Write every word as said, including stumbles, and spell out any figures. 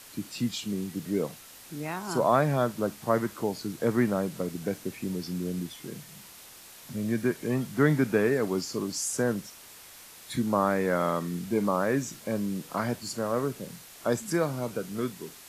to teach me the drill. Yeah. So I had like private courses every night by the best perfumers in the industry. And during the day, I was sort of sent to my um, demise, and I had to smell everything. I still have that notebook.